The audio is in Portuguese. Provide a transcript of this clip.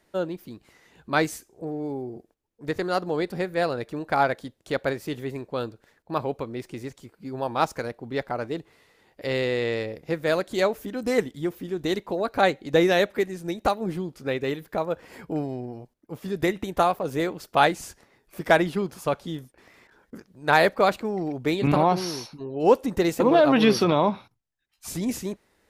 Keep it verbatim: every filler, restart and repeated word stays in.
enfim. Mas o... em determinado momento revela, né, que um cara que, que aparecia de vez em quando com uma roupa meio esquisita, que, e uma máscara, né, cobria a cara dele, é, revela que é o filho dele, e o filho dele com a Kai. E daí na época eles nem estavam juntos, né, e daí ele ficava, o, o filho dele tentava fazer os pais ficarem juntos, só que na época eu acho que o Ben ele tava com um outro interesse. Eu não lembro disso, não. Sim, sim.